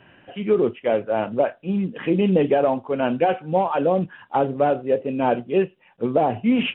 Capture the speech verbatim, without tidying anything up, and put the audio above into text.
رو رک کردن و این خیلی نگران کننده است. ما الان از وضعیت نرگس و هیچ